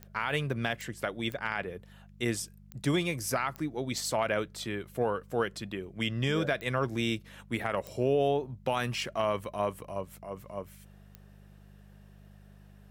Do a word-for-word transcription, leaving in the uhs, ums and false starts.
adding the metrics that we've added is doing exactly what we sought out to for for it to do. We knew yeah. that in our league we had a whole bunch of of of of, of